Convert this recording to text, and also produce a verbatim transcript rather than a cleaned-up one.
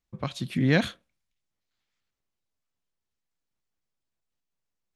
particulière.